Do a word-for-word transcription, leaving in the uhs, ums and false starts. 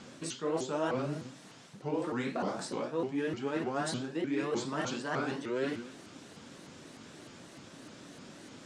Scroll on. Pull for Reeboks, so I hope you enjoyed watching the video as much as I've enjoyed.